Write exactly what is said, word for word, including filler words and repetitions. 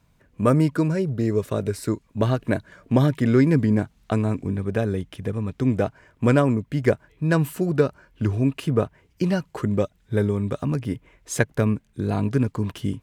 ꯃꯃꯤ ꯀꯨꯝꯍꯩ ꯕꯦꯋꯐꯥꯗꯁꯨ ꯃꯍꯥꯛꯅ ꯃꯍꯥꯛꯀꯤ ꯂꯣꯏꯅꯕꯤꯅ ꯑꯉꯥꯡ ꯎꯅꯕꯗ ꯂꯩꯈꯤꯗꯕ ꯃꯇꯨꯡꯗ ꯃꯅꯥꯎꯅꯨꯄꯤꯒ ꯅꯝꯐꯨꯗ ꯂꯨꯍꯣꯡꯈꯤꯕ ꯏꯅꯥꯛ ꯈꯨꯟꯕ ꯂꯂꯣꯟꯕ ꯑꯃꯒꯤ ꯁꯛꯇꯝ ꯂꯥꯡꯗꯨꯅ ꯀꯨꯝꯈꯤ꯫